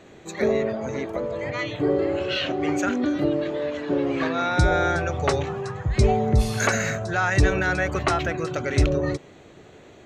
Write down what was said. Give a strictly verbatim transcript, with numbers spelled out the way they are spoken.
Kaya mahipag na pinsan. Yung mga ano ko, lahi ng nanay ko, tatay ko, taga rito.